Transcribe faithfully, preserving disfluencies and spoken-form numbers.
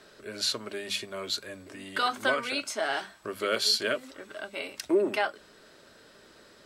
is somebody she knows in the Gotharita. Reverse, yep. Okay. Gal